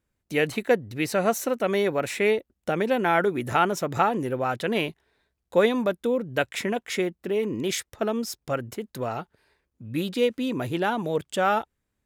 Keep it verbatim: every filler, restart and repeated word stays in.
नवत्यधिकद्विसहस्रतमे वर्षे तमिलनाडुविधानसभानिर्वाचने कोयम्बत्तूर् दक्षिणक्षेत्रे निष्फलं स्पर्धित्वा बिजेपि महिलामोर्चा